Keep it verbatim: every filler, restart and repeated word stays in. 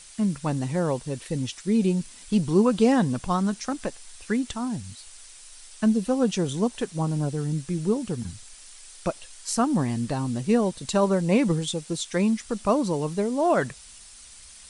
And when the herald had finished reading, he blew again upon the trumpet three times. And the villagers looked at one another in bewilderment. But some ran down the hill to tell their neighbors of the strange proposal of their lord.